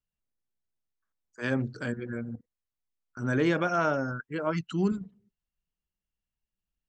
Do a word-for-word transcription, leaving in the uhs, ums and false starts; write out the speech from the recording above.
فهمت. آه، انا ليا بقى اي اي تول